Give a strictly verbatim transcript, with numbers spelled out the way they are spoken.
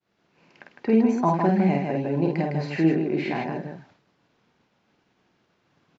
Twins often have a unique chemistry with each other.